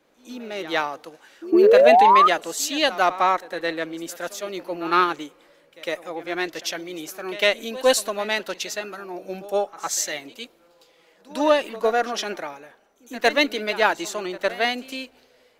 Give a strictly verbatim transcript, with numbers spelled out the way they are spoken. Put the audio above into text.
immediato, un intervento immediato sia da parte delle amministrazioni comunali che ovviamente ci amministrano, che in questo momento ci sembrano un po' assenti. Due, il governo centrale. Interventi immediati sono interventi